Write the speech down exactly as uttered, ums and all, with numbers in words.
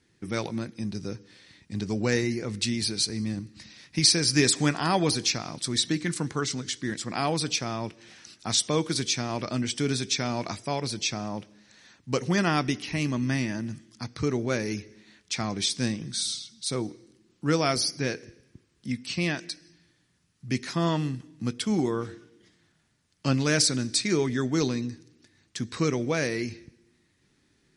development into the into the way of Jesus. Amen. He says this, when I was a child, so he's speaking from personal experience. When I was a child, I spoke as a child, I understood as a child, I thought as a child. But when I became a man, I put away childish things. So realize that you can't become mature unless and until you're willing to put away